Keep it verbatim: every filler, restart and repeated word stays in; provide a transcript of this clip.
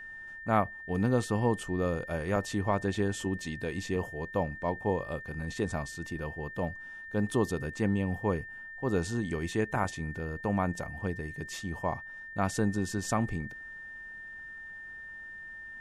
那我那个时候除了呃要企划这些书籍的一些活动，包括呃可能现场实体的活动，跟作者的见面会，或者是有一些大型的动漫展会的一个企划，那甚至是商品